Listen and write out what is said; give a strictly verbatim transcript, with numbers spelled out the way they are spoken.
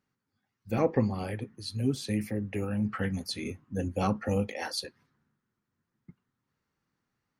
Valpromide is no safer during pregnancy than valproic acid.